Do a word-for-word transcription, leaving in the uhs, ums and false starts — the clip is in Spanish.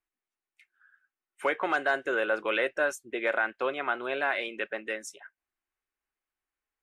Fue comandante de las goletas de Guerra Antonia Manuela e Independencia.